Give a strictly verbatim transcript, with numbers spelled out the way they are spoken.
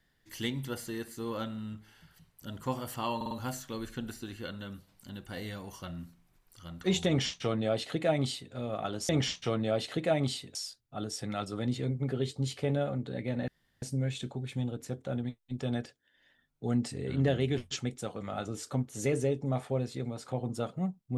Klingt, was du jetzt so an, an Kocherfahrung hast, glaube ich, könntest du dich an eine, an eine Paella auch ran, Ich rantrauen. denke schon, ja. Ich krieg eigentlich äh, alles. Ich denke schon, ja. Ich krieg eigentlich alles hin. Also wenn ich irgendein Gericht nicht kenne und äh, gerne essen möchte, gucke ich mir ein Rezept an im Internet. Und äh, in der Ähm, Regel schmeckt es auch immer. Also es kommt sehr selten mal vor, dass ich irgendwas koche und sage, hm,